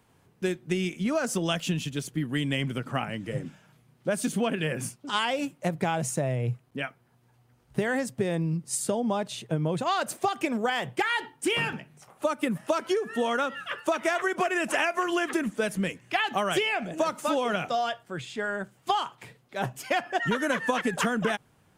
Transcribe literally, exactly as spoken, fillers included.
The, the U S election should just be renamed the crying game. That's just what it is. I have got to say, yeah, there has been so much emotion. Oh, it's fucking red. God damn it. Fucking fuck you, Florida. Fuck everybody that's ever lived in. That's me. God All right. damn it. Fuck I Florida. Thought for sure. Fuck. God damn it. You're going to fucking turn back.